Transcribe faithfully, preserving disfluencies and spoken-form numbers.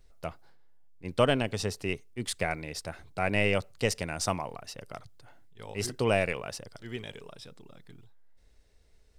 niin todennäköisesti yksikään niistä, tai ne ei ole keskenään samanlaisia karttoja. Joo, niistä y- tulee erilaisia karttoja. Hyvin erilaisia tulee kyllä.